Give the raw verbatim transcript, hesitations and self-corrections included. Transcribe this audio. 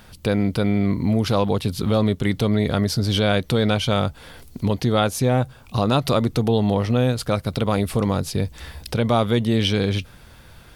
ten, ten muž alebo otec veľmi prítomný a myslím si, že aj to je naša motivácia, ale na to, aby to bolo možné, skrátka treba informácie. Treba vedieť, že